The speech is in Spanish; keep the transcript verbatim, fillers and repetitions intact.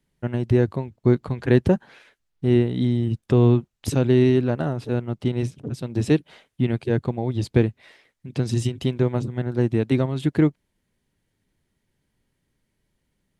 una idea con- concreta, eh, y todo sale de la nada, o sea, no tienes razón de ser y uno queda como, uy, espere. Entonces sí entiendo más o menos la idea. Digamos, yo creo